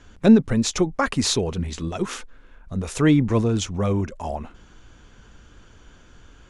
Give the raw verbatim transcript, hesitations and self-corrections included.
Then the prince took back his sword and his loaf, and the three brothers rode on.